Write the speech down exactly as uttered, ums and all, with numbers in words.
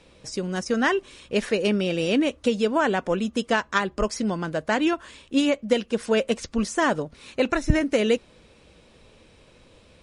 Nacional, F M L N, que llevó a la política al próximo mandatario y del que fue expulsado. El presidente electo